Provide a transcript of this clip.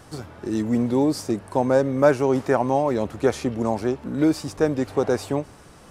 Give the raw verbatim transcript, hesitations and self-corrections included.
Et Windows, c'est quand même majoritairement, et en tout cas chez Boulanger, le système d'exploitation